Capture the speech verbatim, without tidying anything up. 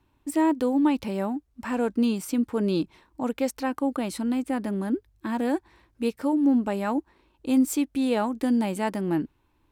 जा द' मायथाइयाव भारतनि सिम्फनी अर्केस्ट्राखौ गायसननाय जादोंमोन आरो बेखौ मुम्बाइआव एन सी पी एआव दोननाय जादोंमोन।